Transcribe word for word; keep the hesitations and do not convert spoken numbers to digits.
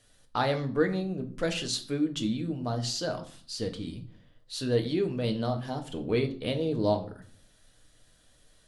"I am bringing the precious food to you myself," said he, "so that you may not have to wait any longer."